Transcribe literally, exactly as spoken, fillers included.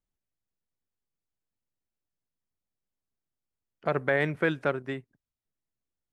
أربعين فلتر دي؟